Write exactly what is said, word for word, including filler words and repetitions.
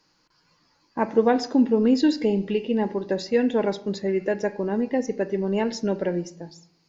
Aprovar els compromisos que impliquin aportacions o responsabilitats econòmiques i patrimonials no previstes.